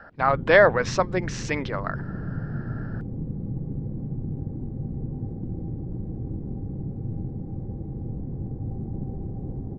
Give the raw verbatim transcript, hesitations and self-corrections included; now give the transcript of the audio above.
Now there was something singular.